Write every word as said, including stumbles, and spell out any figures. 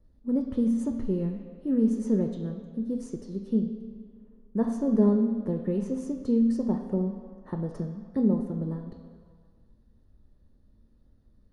When it pleases a peer, he raises a regiment and gives it to the king. Thus have done their graces the Dukes of Athol, Hamilton, and Northumberland.